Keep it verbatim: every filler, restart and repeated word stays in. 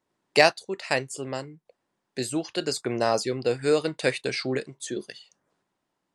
Gertrud Heinzelmann besuchte das Gymnasium der Höheren Töchterschule in Zürich.